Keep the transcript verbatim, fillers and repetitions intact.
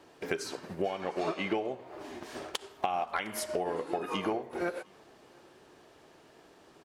If it's one or eagle, uh, eins or, or eagle.